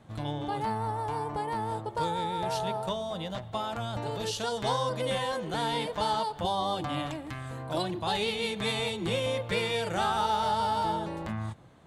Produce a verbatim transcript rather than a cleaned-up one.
Вышли кони на парад, вышел в огненной попоне конь по имени Пират.